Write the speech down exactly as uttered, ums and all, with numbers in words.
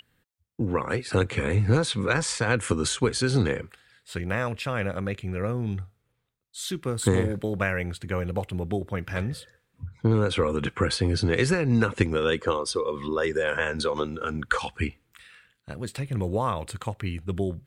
Right, okay. That's, that's sad for the Swiss, isn't it? So now China are making their own super small yeah. ball bearings to go in the bottom of ballpoint pens. Well, that's rather depressing, isn't it? Is there nothing that they can't sort of lay their hands on and, and copy? It was taking them a while to copy the ball